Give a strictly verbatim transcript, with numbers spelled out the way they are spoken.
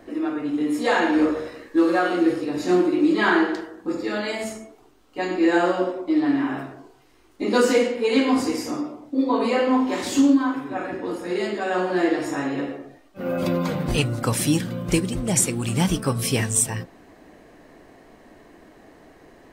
el tema penitenciario, lograr la investigación criminal, cuestiones que han quedado en la nada. Entonces queremos eso, un gobierno que asuma la responsabilidad en cada una de las áreas. ENCOFIR te brinda seguridad y confianza.